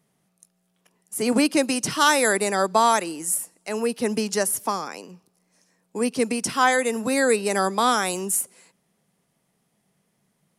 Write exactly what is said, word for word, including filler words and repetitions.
See, we can be tired in our bodies, and we can be just fine. We can be tired and weary in our minds,